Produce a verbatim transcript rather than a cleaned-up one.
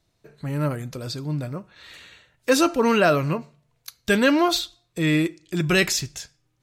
Mañana me aviento la segunda, ¿no? Eso por un lado, ¿no? Tenemos eh, el Brexit.